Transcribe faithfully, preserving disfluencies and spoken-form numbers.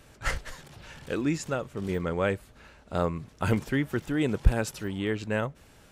At least not for me and my wife. Um, I'm three for three in the past three years now.